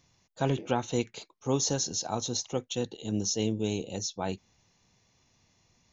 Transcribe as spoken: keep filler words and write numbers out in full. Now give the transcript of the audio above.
Calligraphic process is also structured in the same way as Weiqi.